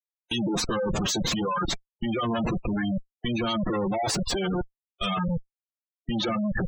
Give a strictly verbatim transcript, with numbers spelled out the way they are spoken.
Eagles throw for six yards. Bijan run for three. Bijan throw a loss of two. Um, Bijan for